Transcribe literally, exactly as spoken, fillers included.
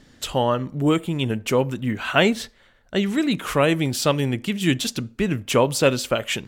time working in a job that you hate? Are you really craving something that gives you just a bit of job satisfaction?